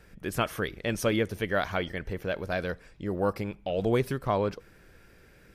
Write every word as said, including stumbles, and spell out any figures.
It's not free. And so you have to figure out how you're going to pay for that with either you're working all the way through college